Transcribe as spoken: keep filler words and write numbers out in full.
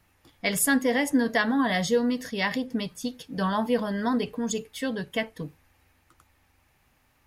Elle s'intéresse notamment à la géométrie arithmétique dans l'environnement des conjectures de Kato.